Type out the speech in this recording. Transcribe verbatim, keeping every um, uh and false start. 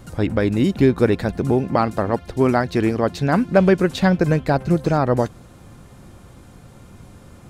ហើយបីនេះគឺកូរ៉េខាងត្បូងបានប្រារព្ធធ្វើឡើងជារៀងរាល់ឆ្នាំដើម្បីប្រឆាំងទៅនឹងការត្រួតត្រារបស់